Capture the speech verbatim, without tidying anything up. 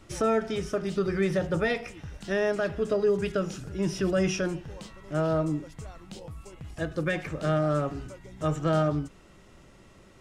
thirty, thirty-two degrees at the back, and I put a little bit of insulation um, at the back uh, of the